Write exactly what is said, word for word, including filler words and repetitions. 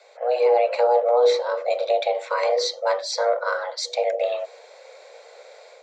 We have recovered most of the deleted files, but some are still being